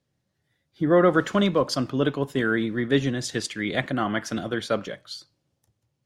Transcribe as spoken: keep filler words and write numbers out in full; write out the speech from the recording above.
He wrote over twenty books on political theory, revisionist history, economics, and other subjects.